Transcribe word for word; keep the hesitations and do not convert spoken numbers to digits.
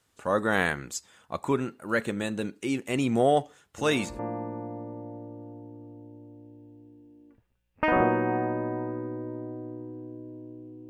programs. I couldn't recommend them any more. Please.